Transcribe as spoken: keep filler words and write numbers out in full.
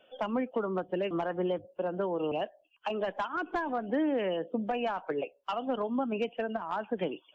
தமிழ் குடும்பத்துல மரபிலே பிறந்த ஒருவர். எங்க தாத்தா வந்து சுப்பையா பிள்ளை, அவங்க ரொம்ப மிகச்சிறந்த ஆசிரியர்.